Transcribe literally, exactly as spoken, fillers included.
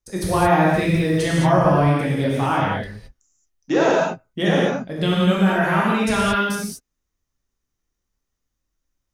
It's why I think that Jim Harbaugh ain't going to get fired. Yeah. Yeah. yeah. No, no matter how many times